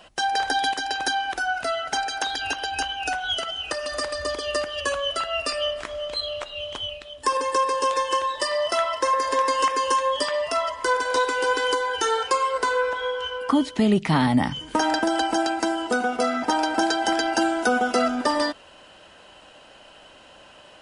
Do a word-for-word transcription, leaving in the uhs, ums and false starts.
Kod pelikana.